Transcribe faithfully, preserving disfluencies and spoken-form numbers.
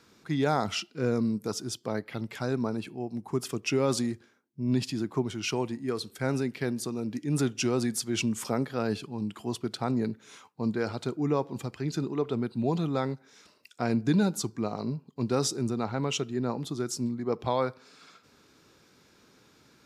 Ja, ähm, das ist bei Cancale, meine ich, oben kurz vor Jersey. Nicht diese komische Show, die ihr aus dem Fernsehen kennt, sondern die Insel Jersey zwischen Frankreich und Großbritannien. Und er hatte Urlaub und verbringt den Urlaub damit, monatelang ein Dinner zu planen und das in seiner Heimatstadt Jena umzusetzen. Lieber Paul,